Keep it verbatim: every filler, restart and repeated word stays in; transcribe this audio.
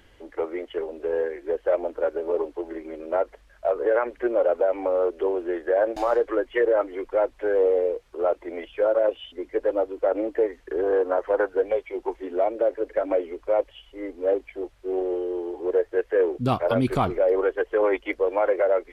în provincie, unde găseam într-adevăr un public minunat. Eram tânăr, aveam douăzeci de ani. Mare plăcere am jucat la Timișoara și de câte mi-aduc aminte, în afară de meciul cu Finlanda, cred că am mai jucat și meciul cu U R S S-ul. Da, amical. U R S S-ul o echipă mare care a